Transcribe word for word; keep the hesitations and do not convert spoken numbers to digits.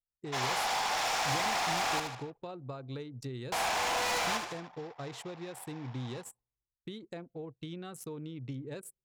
A S, ಎಂಇಒ Gopal Baglay J S, PMO Aishwarya Singh D S, PMO Tina Sony D S,